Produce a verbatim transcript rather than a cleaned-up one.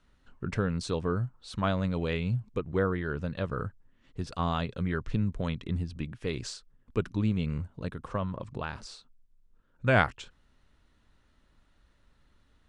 returned Silver, smiling away, but warier than ever, his eye a mere pinpoint in his big face, but gleaming like a crumb of glass. That